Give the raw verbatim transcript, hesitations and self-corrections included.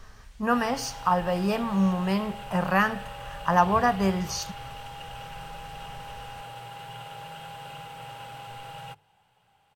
Només el veiem un moment errant a la vora dels